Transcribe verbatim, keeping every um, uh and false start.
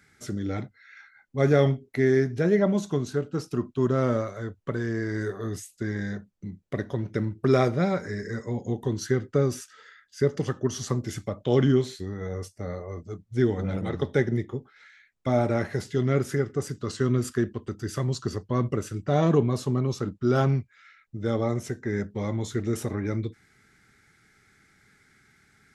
similar. Vaya, aunque ya llegamos con cierta estructura eh, pre, este, precontemplada eh, o, o con ciertas, ciertos recursos anticipatorios, eh, hasta, digo, en el Claro. marco técnico, para gestionar ciertas situaciones que hipotetizamos que se puedan presentar o más o menos el plan de avance que podamos ir desarrollando